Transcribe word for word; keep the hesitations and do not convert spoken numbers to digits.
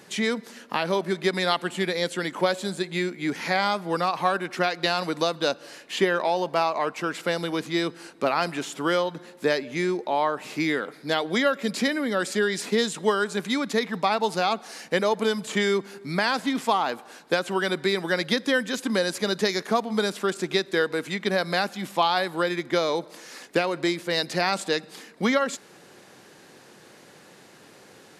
you. I hope you'll give me an opportunity to answer any questions that you, you have. We're not hard to track down. We'd love to share all about our church family with you, but I'm just thrilled that you are here. Now, we are continuing our series, His Words. If you would take your Bibles out and open them to Matthew five, that's where we're going to be, and we're going to get there in just a minute. It's going to take a couple minutes for us to get there, but if you could have Matthew five ready to go, that would be fantastic. We are...